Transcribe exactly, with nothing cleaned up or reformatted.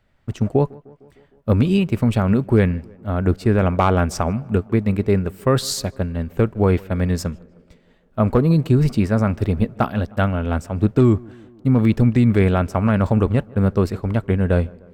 ở Trung Quốc. Ở Mỹ thì phong trào nữ quyền uh, được chia ra làm ba làn sóng, được biết đến cái tên The First, Second and Third Wave Feminism. Um, có những nghiên cứu thì chỉ ra rằng thời điểm hiện tại là đang là làn sóng thứ tư, nhưng mà vì thông tin về làn sóng này nó không đồng nhất nên là tôi sẽ không nhắc đến ở đây.